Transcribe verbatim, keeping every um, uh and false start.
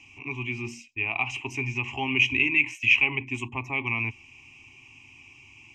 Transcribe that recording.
So dieses, ja, achtzig Prozent dieser Frauen möchten eh nichts, die schreiben mit dir so ein paar Tage und dann